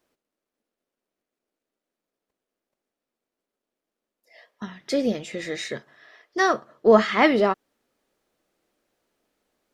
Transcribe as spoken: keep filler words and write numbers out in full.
啊，这点确实是。那我还比较